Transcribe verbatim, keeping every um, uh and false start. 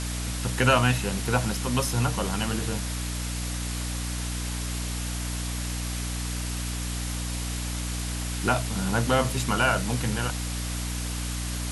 طب كده ماشي، يعني كده هنصطاد بس هناك ولا هنعمل ايه تاني؟ لا هناك بقى مفيش ملاعب ممكن نلعب.